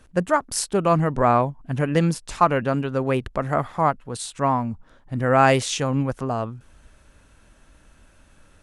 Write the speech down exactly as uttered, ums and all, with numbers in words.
The drops stood on her brow, and her limbs tottered under the weight, but her heart was strong, and her eyes shone with love.